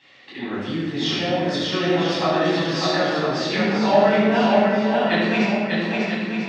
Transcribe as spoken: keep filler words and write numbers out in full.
You can review this show, this show, this show, this show, this show, this show, this show, this show, this show, this show, this show, this show, this show, this show, this show,